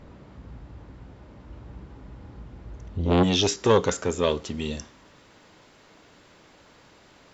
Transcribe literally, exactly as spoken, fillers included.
я не жестоко сказал тебе